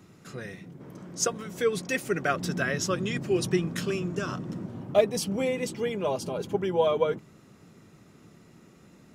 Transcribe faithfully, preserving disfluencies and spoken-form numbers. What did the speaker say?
clear. Something feels different about today. It's like Newport's been cleaned up. I had this weirdest dream last night. It's probably why I woke